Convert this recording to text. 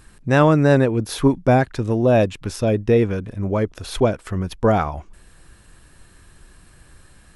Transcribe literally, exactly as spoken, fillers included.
Now and then it would swoop back to the ledge beside David and wipe the sweat from its brow.